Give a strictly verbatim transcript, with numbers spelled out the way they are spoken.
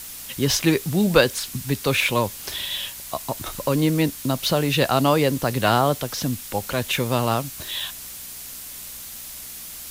Jestli vůbec by to šlo. Oni mi napsali, že ano, jen tak dál, tak jsem pokračovala.